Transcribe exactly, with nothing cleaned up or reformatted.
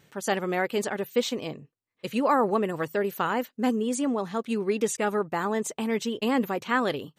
percent of Americans are deficient in. If you are a woman over thirty-five, magnesium will help you rediscover balance, energy, and vitality.